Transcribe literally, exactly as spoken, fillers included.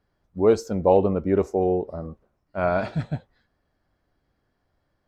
worse than Bold and the Beautiful. And uh,